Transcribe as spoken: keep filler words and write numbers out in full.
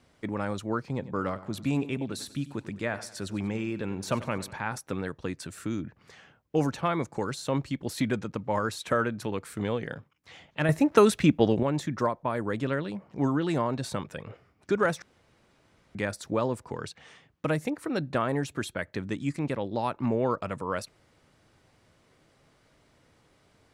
when I was working at Burdock was being able to speak with the guests as we made and sometimes passed them their plates of food. Over time, of course, some people seated at the bar started to look familiar. And I think those people, the ones who dropped by regularly, were really onto something. Good restaurant guests, well, of course, but I think from the diner's perspective that you can get a lot more out of a restaurant